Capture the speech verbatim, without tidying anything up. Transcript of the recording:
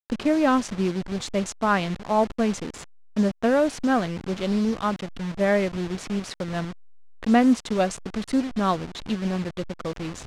the curiosity with which they spy into all places, and the thorough smelling which any new object invariably receives from them, commends to us the pursuit of knowledge even under difficulties.